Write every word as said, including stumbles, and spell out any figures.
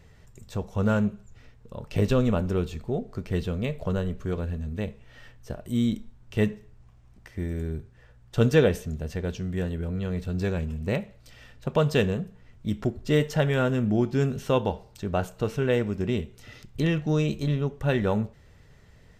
저 권한 어, 계정이 만들어지고 그 계정에 권한이 부여가 되는데, 자, 이 게, 그 전제가 있습니다. 제가 준비한 이 명령의 전제가 있는데, 첫 번째는 이 복제에 참여하는 모든 서버, 즉 마스터 슬레이브들이 일구이 일육팔영